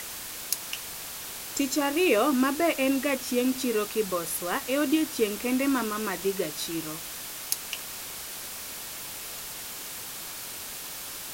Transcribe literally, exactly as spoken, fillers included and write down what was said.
Tich ariyo ma be en ga chieng' chiro Kiboswa e odiechieng' kende ma mama dhiga chiro.